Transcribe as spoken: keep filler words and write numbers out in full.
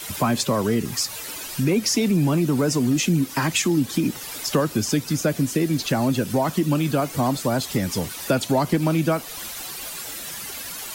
five-star ratings. Make saving money the resolution you actually keep. Start the sixty-second savings challenge at rocketmoney.com slash cancel. That's rocketmoney dot com.